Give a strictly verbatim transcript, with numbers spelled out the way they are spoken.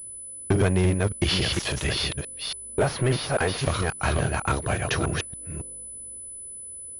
Übernehme ich jetzt für dich. Lass mich einfach alle Arbeit tun.